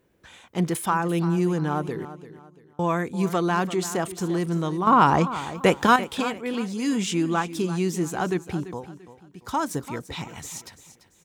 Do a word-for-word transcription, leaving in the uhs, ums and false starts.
and defiling you and others. Or you've allowed yourself to live in the lie that God can't really use you like He uses other people because of your past.